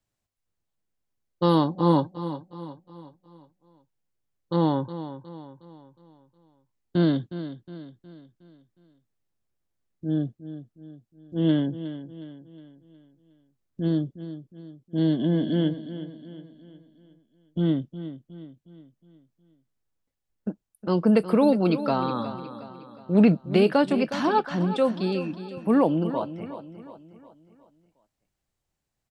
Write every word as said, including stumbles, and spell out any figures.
어, 어, 어, 음, 음, 음, 음, 음, 음, 음, 음, 음, 음. 어, 근데 그러고 보니까 우리 네 가족이 다 간 적이 별로 없는 것 같아.